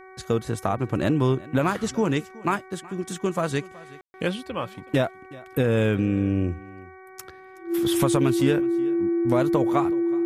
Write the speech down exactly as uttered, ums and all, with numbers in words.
skrev det til at starte med på en anden måde. Eller nej, det skulle han ikke. Nej, det skulle, det skulle han faktisk ikke. Jeg synes, det er meget fint. Ja. Øhm, for, for som man siger, hvor er det dog rart,